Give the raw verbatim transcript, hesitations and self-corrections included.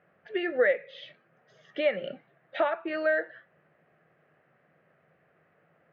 to be rich, skinny, popular,